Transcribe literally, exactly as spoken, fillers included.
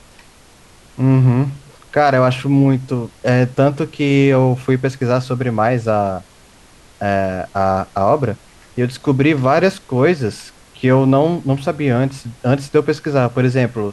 Uhum. Cara, eu acho muito. É, tanto que eu fui pesquisar sobre mais a, é, a, a obra e eu descobri várias coisas que eu não, não sabia antes, antes de eu pesquisar. Por exemplo,